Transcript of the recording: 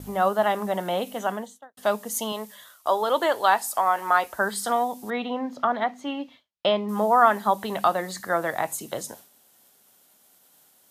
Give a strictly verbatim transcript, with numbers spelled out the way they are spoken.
know that I'm going to make is I'm going to start focusing a little bit less on my personal readings on Etsy and more on helping others grow their Etsy business.